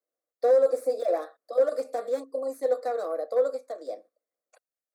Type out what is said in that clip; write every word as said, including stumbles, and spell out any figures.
Todo lo que se lleva, todo lo que está bien, como dicen los cabros ahora, todo lo que está bien.